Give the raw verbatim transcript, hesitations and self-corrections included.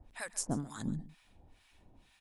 hurt someone.